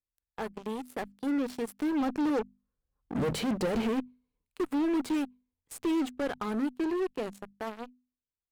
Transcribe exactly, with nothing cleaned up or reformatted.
اگلی سب کی نشستیں مت لو۔ مجھے ڈر ہے کہ وہ مجھے اسٹیج پر آنے کے لیے کہہ سکتا ہے۔